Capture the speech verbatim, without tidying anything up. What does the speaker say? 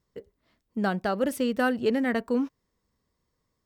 நான் தவறு செய்தால் என்ன நடக்கும்?